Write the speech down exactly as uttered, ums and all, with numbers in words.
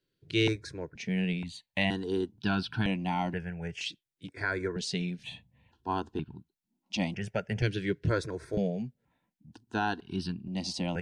gigs, more opportunities, and it does create a narrative in which how you're received by other people changes. But in terms of your personal form, that isn't necessarily